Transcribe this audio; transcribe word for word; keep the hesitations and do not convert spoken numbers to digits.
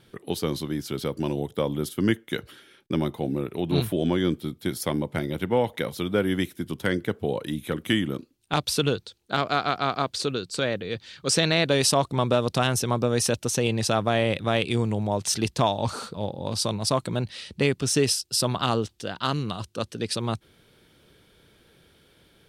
Och sen så visar det sig att man har åkt alldeles för mycket när man kommer. Och då mm. får man ju inte till samma pengar tillbaka. Så det där är ju viktigt att tänka på i kalkylen. Absolut, a- a- a- absolut, så är det ju. Och sen är det ju saker man behöver ta hänsyn, man behöver ju sätta sig in i så här, vad är, vad är onormalt slitage och, och sådana saker. Men det är ju precis som allt annat, att liksom att